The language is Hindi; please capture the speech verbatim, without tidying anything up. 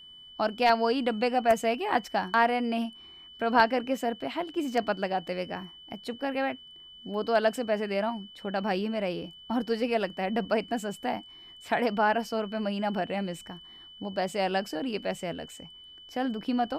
और क्या वही डब्बे का पैसा है क्या आज का? आर्यन ने प्रभाकर के सर पे हल्की सी चपत लगाते हुए कहा। चुप करके बैठ, वो तो अलग से पैसे दे रहा हूँ, छोटा भाई है मेरा ये। और तुझे क्या लगता है डब्बा इतना सस्ता है? साढ़े बारह सौ रुपये महीना भर रहे हैं हम इसका, वो पैसे अलग से और ये पैसे अलग से। चल दुखी मत हो,